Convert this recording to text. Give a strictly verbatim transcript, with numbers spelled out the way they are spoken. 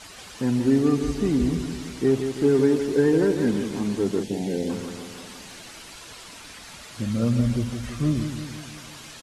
and we will see if there is a legend under the ball. The moment of truth.